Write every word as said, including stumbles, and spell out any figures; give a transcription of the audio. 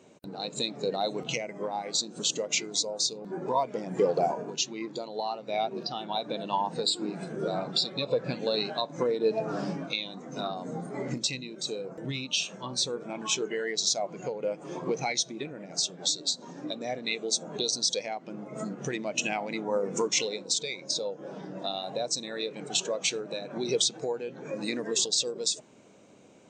And I think that I would categorize infrastructure as also broadband build-out, which we've done a lot of that. In the time I've been in office, we've uh, significantly upgraded and um, continued to reach unserved and underserved areas of South Dakota with high-speed internet services. And that enables business to happen from pretty much now anywhere virtually in the state. So uh, that's an area of infrastructure that we have supported, the universal service.